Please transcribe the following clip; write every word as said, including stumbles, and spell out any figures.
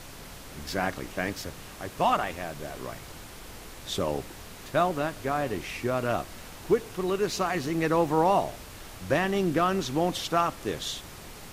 Exactly, thanks. I thought I had that right. So, tell that guy to shut up. Quit politicizing it overall. Banning guns won't stop this.